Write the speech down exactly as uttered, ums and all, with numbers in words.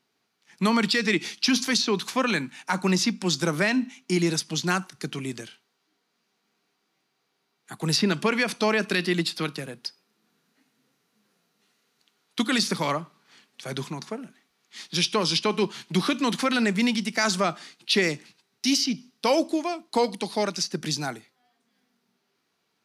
Номер четири. Чувствай се отхвърлен, ако не си поздравен или разпознат като лидер. Ако не си на първия, втория, третия или четвъртия ред. Тук ли сте хора? Това е дух на отхвърляне. Защо? Защото духът на отхвърляне винаги ти казва, че ти си толкова, колкото хората сте признали.